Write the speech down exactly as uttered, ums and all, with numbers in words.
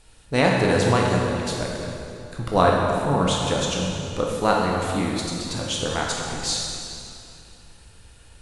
They acted as might have been expected, complied with the former suggestion, but flatly refused to touch their masterpiece.